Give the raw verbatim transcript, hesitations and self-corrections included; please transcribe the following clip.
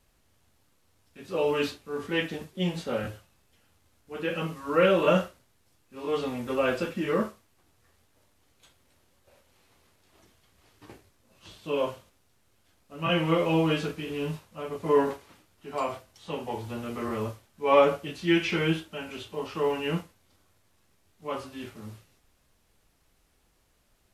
it's always reflecting inside. With the umbrella, you're loosening the lights up here. So, in my always opinion, I prefer to have softbox than umbrella. But it's your choice, I'm just showing you what's different.